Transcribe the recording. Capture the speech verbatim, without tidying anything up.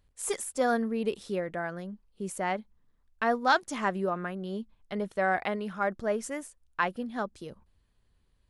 "Sit still and read it here, darling," he said. "I love to have you on my knee, and if there are any hard places, I can help you."